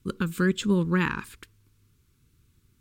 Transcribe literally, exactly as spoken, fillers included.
a virtual raft.